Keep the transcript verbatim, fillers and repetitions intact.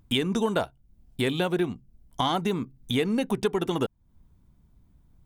എന്തുകൊണ്ടാ എല്ലാവരും ആദ്യം എന്നെ കുറ്റപ്പെടുത്തണത്?